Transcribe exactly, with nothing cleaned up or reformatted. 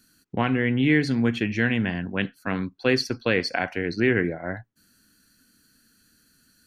Wandering years in which a journeyman went from place to place after his leverjahr.